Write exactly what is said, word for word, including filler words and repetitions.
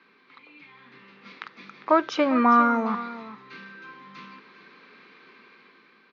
очень мало